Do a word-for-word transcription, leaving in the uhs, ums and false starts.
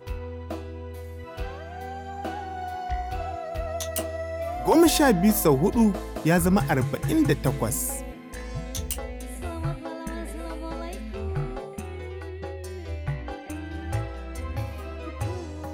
Goma sha biyu sau hudu ya zama arba'in da takwas.